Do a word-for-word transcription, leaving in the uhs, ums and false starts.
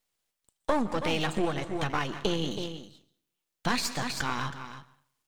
Onko teillä huoletta vai ei? Vastatkaa.